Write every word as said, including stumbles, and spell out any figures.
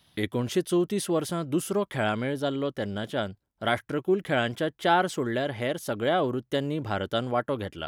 एकुणशे चवतीस वर्सा दुसरो खेळांमेळ जाल्लो तेन्नाच्यान, राष्ट्रकुल खेळांच्या चार सोडल्यार हेर सगळ्या आवृत्त्यांनी भारतान वांटो घेतला.